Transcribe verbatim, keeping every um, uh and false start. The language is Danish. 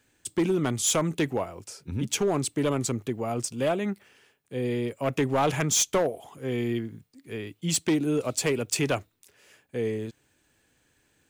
spillede man som Dick Wilde. Mm-hmm. I toeren spiller man som Dick Wildes lærling, øh, og Dick Wilde, han står øh, øh, i spillet og taler til dig. Øh,